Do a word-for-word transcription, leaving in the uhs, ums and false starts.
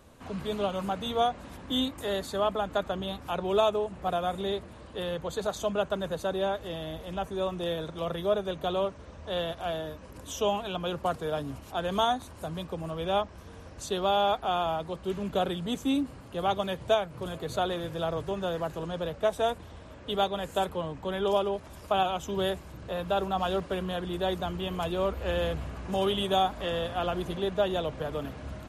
cumpliendo la normativa y eh, se va a plantar también arbolado para darle eh, pues esas sombras tan necesarias eh, en la ciudad donde el, los rigores del calor eh, eh, son en la mayor parte del año. Además, también como novedad, se va a construir un carril bici que va a conectar con el que sale desde la rotonda de Bartolomé Pérez Casas y va a conectar con, con el óvalo para a su vez eh, dar una mayor permeabilidad y también mayor eh, movilidad eh, a la bicicleta y a los peatones.